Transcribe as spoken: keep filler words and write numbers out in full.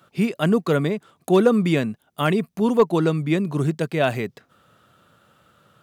ही अनुक्रमे कोलंबियन आणि पूर्व कोलंबियन गृहीतके आहेत.